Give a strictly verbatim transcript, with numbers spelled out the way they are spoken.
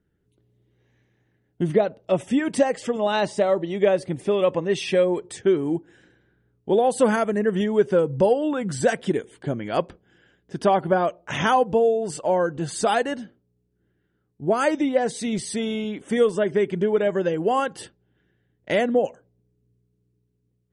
We've got a few texts from the last hour, but you guys can fill it up on this show, too. We'll also have an interview with a bowl executive coming up to talk about how bowls are decided, why the S E C feels like they can do whatever they want, and more.